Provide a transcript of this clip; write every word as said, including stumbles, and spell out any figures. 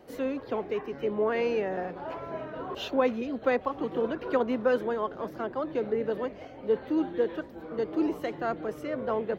Ceux qui ont été témoins euh, choyés ou peu importe autour d'eux, puis qui ont des besoins. On, on se rend compte qu'il y a des besoins de, tout, de, tout, de tous les secteurs possibles. Donc, de